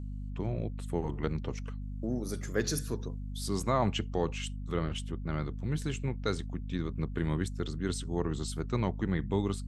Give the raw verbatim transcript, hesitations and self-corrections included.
от твоя гледна точка? У, за човечеството. Съзнавам, че повече време ще ти отнеме да помислиш, но тези, които идват на Прима Виста, разбира се, говорих за света, но ако има и български